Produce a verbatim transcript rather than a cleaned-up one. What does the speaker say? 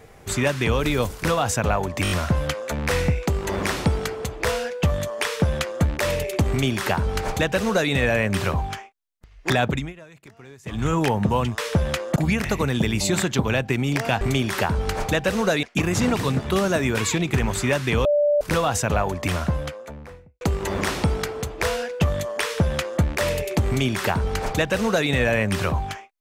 La velocidad de Oreo no va a ser la última. Milka. La ternura viene de adentro. La primera vez que pruebes el nuevo bombón, cubierto con el delicioso chocolate Milka, Milka. La ternura viene y relleno con toda la diversión y cremosidad de Oreo, no va a ser la última. Milka. La ternura viene de adentro.